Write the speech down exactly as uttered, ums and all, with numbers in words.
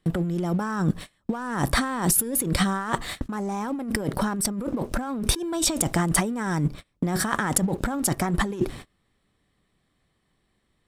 ตรงนี้แล้วบ้างว่าถ้าซื้อสินค้ามาแล้วมันเกิดความชำรุดบกพร่องที่ไม่ใช่จากการใช้งานนะคะอาจจะบกพร่องจากการผลิต